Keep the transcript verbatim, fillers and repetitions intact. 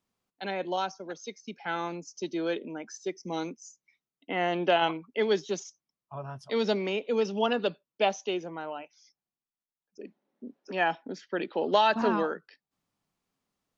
and I had lost over sixty pounds to do it in like six months. And um, it was just, oh, that's awesome. It was amazing. It was one of the best days of my life. Yeah, it was pretty cool. Lots wow. of work.